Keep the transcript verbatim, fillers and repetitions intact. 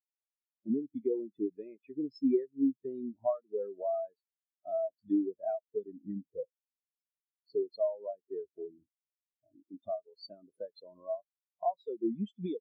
And then if you go into advanced, you're going to see everything hardware-wise uh, to do with output and input. So it's all right there for you. Um, you can toggle sound effects on or off. Also, there used to be a